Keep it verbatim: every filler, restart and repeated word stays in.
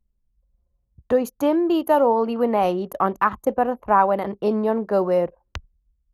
Does dim byd ar ôl i wneud ond ateb yr athrawon yn uniongywir.